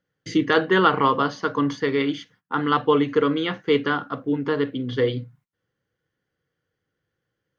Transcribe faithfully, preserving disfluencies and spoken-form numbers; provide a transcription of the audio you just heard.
L'elasticitat de la roba s'aconsegueix amb la policromia feta a punta de pinzell.